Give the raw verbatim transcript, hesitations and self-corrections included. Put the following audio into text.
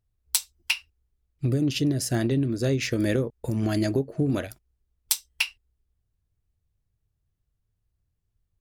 Mbwenu shi na Sande nimuza ah'ishomero omu mwanya gw'okuhuumura?